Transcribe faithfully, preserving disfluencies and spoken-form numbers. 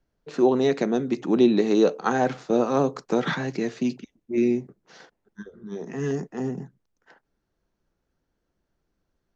في أغنية كمان بتقول اللي هي عارفة أكتر حاجة فيك إيه. آه، آه.